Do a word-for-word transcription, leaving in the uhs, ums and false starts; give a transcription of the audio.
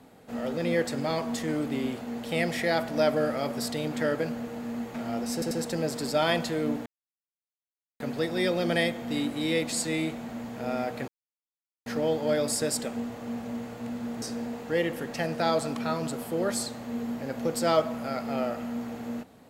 Our linear to mount to the camshaft lever of the steam turbine. Uh, the system is designed to completely eliminate the E H C uh, control oil system. It's rated for ten thousand pounds of force, and it puts out uh, a